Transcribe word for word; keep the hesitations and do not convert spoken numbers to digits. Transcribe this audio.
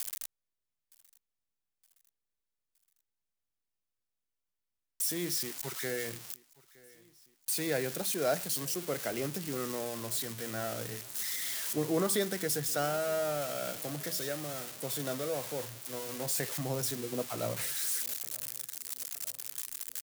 Sí, sí, porque sí, hay otras ciudades que son súper calientes y uno no, no siente nada de... u- Uno siente que se está, ¿cómo es que se llama? Cocinando al vapor. No, no sé cómo decirlo en una palabra.